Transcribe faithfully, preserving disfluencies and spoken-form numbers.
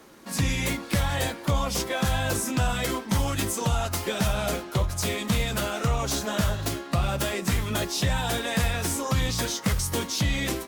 Дикая кошка, знаю, будет сладко. Когти не нарочно, подойди вначале. Слышишь, как стучит